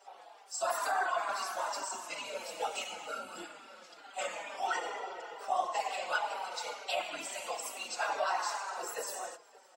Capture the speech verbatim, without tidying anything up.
So I started off by just watching some videos, you know, in the mood. And one quote that came up in every single speech I watched was this one.